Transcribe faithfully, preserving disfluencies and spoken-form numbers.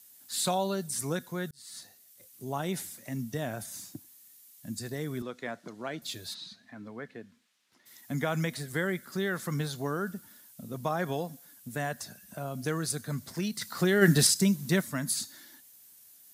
solids, liquids, life and death. And today we look at the righteous and the wicked. And God makes it very clear from his word, the Bible, that uh, there is a complete, clear, and distinct difference